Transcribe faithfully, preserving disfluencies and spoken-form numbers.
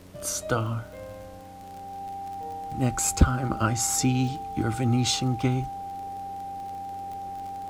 Star, next time I see your Venetian gate,